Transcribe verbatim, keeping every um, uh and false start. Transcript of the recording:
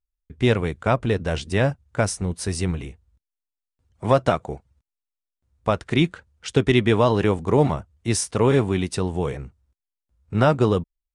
Первые капли дождя коснутся земли. В атаку! Под крик, что перебивал рев грома, из строя вылетел воин. Наголо